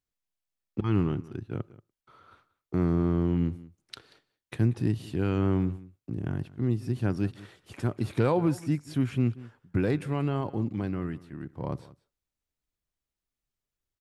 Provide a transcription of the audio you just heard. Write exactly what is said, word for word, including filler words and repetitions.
neunundneunzig, ja. Ähm, könnte ich, ähm, ja, ich bin mir nicht sicher. Also ich, ich, glaub, ich glaube, es liegt zwischen Blade Runner und Minority Report.